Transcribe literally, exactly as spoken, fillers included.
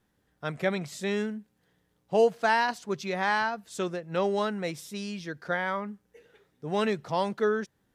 I'm coming soon. Hold fast what you have so that no one may seize your crown. The one who conquers